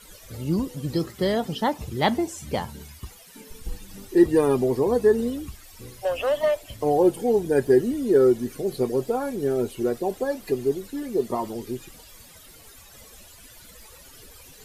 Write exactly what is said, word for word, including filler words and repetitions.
View du docteur Jacques Labesca. Eh bien, bonjour Nathalie. Bonjour Jacques. On retrouve Nathalie euh, du fond de sa Bretagne, hein, sous la tempête, comme d'habitude. Pardon, je suis...